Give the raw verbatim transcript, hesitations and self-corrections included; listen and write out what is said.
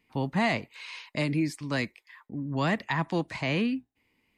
Pay. And he's like, what? Apple Pay?